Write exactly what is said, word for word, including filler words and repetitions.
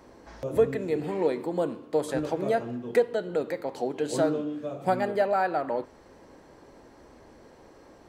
Với kinh nghiệm huấn luyện của mình, tôi sẽ thống nhất kết tinh được các cầu thủ trên sân. Hoàng Anh Gia Lai là đội